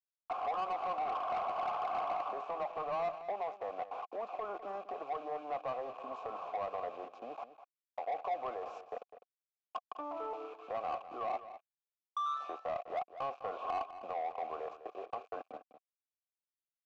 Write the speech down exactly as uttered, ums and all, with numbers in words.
On en a pas beau. Et son orthographe, on enchaîne. Outre le U, quelle voyelle n'apparaît qu'une seule fois dans l'adjectif rocambolesque? Bernard, le A. C'est ça, il y a un seul A dans rocambolesque et un seul U.